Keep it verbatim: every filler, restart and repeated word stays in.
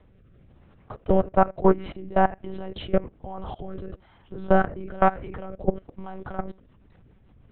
Кто такой себя и зачем он ходит за игра игроков в Майнкрафт?